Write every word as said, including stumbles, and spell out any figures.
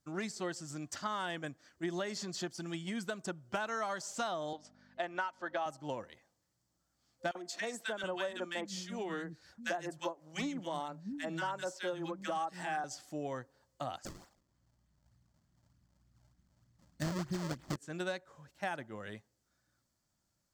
resources and time and relationships, and we use them to better ourselves and not for God's glory. That we chase them in a way to make sure that it's what we want and not necessarily what God has for us. Anything that fits into that category